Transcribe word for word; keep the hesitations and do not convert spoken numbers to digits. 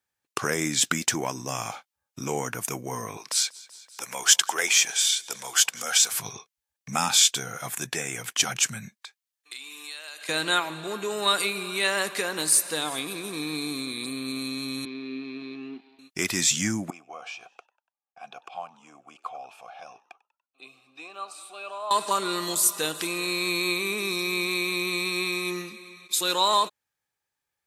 Praise be to Allah, Lord of the worlds, the most gracious, the most merciful, Master of the Day of Judgment. إياك نعبد وإياك نستعين. It is you we worship, and upon you we call for help. اهدنا الصراط المستقيم. صراط